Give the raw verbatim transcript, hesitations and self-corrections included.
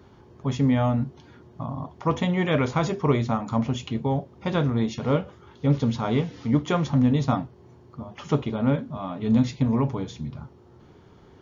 보시면 어, 프로테인 유래를 사십 퍼센트 이상 감소시키고 해저드 레이셔를 영 점 사일, 육 점 삼 년 이상 그 투석 기간을 어, 연장시키는 걸로 보였습니다.